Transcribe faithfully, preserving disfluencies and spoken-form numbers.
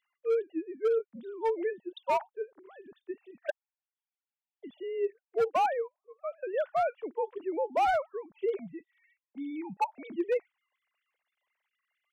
Esse mobile, fazia parte um pouco de mobile front-end e um pouquinho de